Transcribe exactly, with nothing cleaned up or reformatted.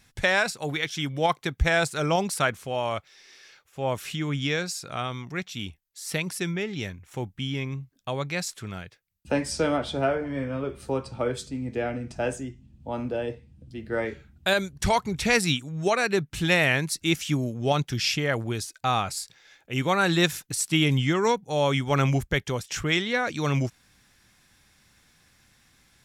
pass, or we actually walked the path alongside for for a few years. Um, Richie, thanks a million for being our guest tonight. Thanks so much for having me, and I look forward to hosting you down in Tassie one day. It'd be great. Um, talking Tassie, what are the plans if you want to share with us? Are you gonna live, stay in Europe, or you wanna move back to Australia? You wanna move